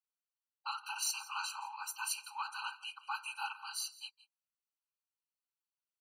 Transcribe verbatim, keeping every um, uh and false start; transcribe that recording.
El tercer blasó està situat a l'antic pati d'armes.